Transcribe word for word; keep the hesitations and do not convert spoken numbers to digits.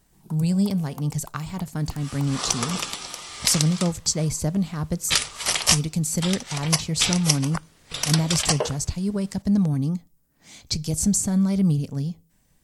really enlightening because I had a fun time bringing it to you. So let me go over today seven habits for you to consider adding to your slow morning, and that is to adjust how you wake up in the morning, to get some sunlight immediately,